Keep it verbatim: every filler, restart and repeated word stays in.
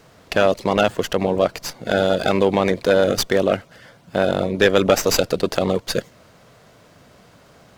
Att man är första målvakt eh, ändå man inte spelar. Eh, det är väl bästa sättet att träna upp sig.